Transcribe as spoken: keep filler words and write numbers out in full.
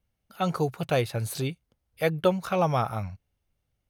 आंखौ फोथाय सानस्त्रि एकदम खालामा आं